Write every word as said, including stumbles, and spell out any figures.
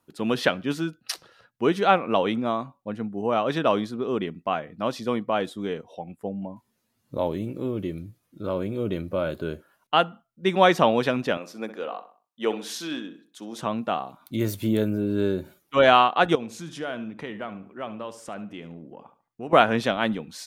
怎么想就是不会去按老鹰啊，完全不会啊。而且老鹰是不是二连败？然后其中一败输给黄蜂吗？老鹰二连，老鹰二连败，对啊。另外一场我想讲是那个啦，勇士主场打 E S P N 是不是？对啊，啊勇士居然可以让让到 三点五 啊！我本来很想按勇士，